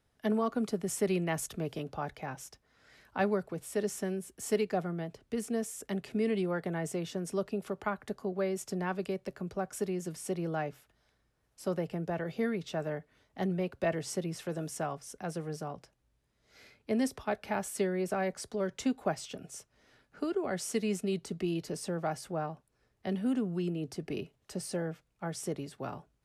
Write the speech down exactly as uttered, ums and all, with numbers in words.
and welcome to the City Nest Making podcast. I work with citizens, city government, business, and community organizations looking for practical ways to navigate the complexities of city life so they can better hear each other and make better cities for themselves as a result. In this podcast series, I explore two questions. Who do our cities need to be to serve us well? And who do we need to be to serve our cities well?